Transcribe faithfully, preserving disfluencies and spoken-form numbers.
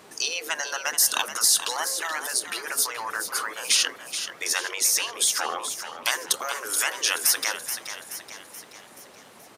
Even in the midst of the splendor of his beautifully ordered creation, these enemies seem strong, bent on vengeance against